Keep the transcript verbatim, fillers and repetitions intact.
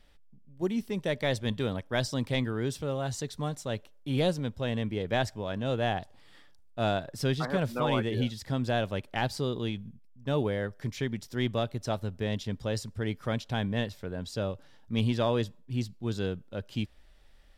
what do you think that guy's been doing? Like wrestling kangaroos for the last six months? Like he hasn't been playing N B A basketball. I know that. Uh, so it's just I kind of funny no that he just comes out of like absolutely nowhere, contributes three buckets off the bench and plays some pretty crunch time minutes for them. So, I mean, he's always, he's was a, a key